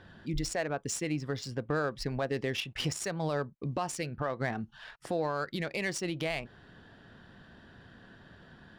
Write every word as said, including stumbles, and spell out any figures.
you just said about the cities versus the burbs and whether there should be a similar busing program for, you know, inner city gang.